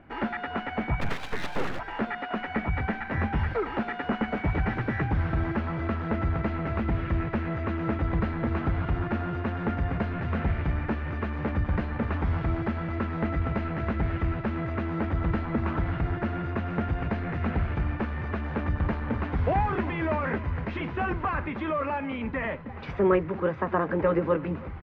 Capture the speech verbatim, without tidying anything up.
Ce se mai bucură satana când te aude vorbind.